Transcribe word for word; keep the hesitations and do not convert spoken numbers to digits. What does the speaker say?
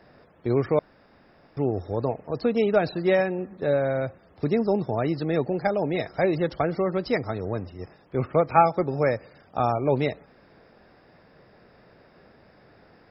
比如说入活动，最近一段时间，呃，普京总统啊一直没有公开露面，还有一些传说说健康有问题，比如说他会不会啊、呃、露面？